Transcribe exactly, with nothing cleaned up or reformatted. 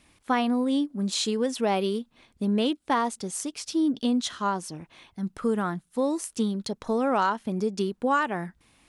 Finally, when she was ready, they made fast a sixteen-inch hawser and put on full steam to pull her off into deep water.